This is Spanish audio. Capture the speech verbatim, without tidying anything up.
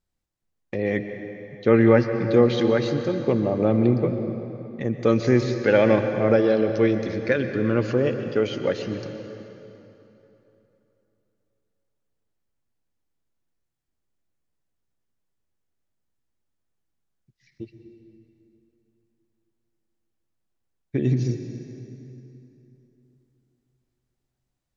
eh, George, Wash- George Washington con Abraham Lincoln. Entonces, pero no, ahora ya lo puedo identificar. El primero fue George Washington.